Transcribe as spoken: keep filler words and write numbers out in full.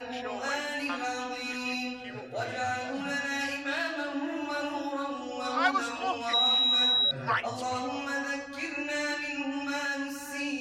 القرآن العظيم واجعله لنا إماما ونورا وهدى ورحمة اللهم ذكرنا منه ما نسينا